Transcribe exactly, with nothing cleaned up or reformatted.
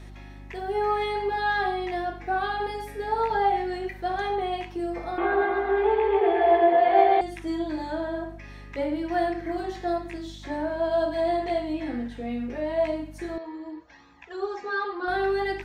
Though you ain't mine, I promise the way we find make you honest in love. Baby, when push comes to shove, and baby, I'm a train wreck too. Lose my mind when it